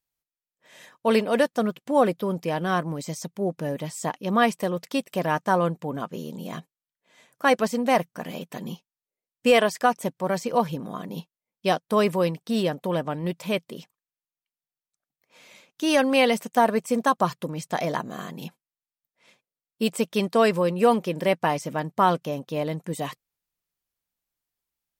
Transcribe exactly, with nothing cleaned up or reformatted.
Olin odottanut puoli tuntia naarmuisessa puupöydässä ja maistellut kitkerää talon punaviiniä. Kaipasin verkkareitani. Vieras katse porasi ohi muani ja toivoin Kiian tulevan nyt heti. Kiian mielestä tarvitsin tapahtumista elämääni. Itsekin toivoin jonkin repäisevän palkeen kielen pysähtyä.